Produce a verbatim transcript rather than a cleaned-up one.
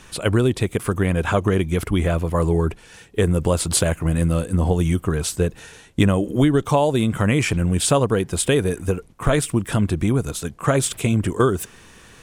I really take it for granted how great a gift we have of our Lord in the Blessed Sacrament, in the in the Holy Eucharist, that, you know, we recall the Incarnation and we celebrate this day that, that Christ would come to be with us, that Christ came to earth.